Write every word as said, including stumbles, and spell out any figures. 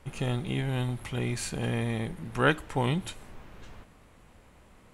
You can even place a breakpoint